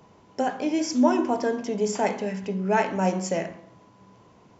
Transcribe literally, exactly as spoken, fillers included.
but it is more important to decide to have the right mindset